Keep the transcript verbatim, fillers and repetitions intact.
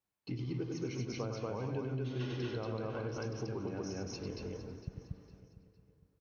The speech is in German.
Die Liebe zwischen zwei Freundinnen bildete dabei eines der populärsten Themen.